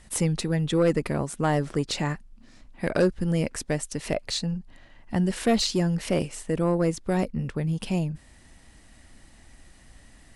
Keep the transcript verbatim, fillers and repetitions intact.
seemed to enjoy the girl's lively chat, her openly expressed affection, and the fresh young face that always brightened when he came.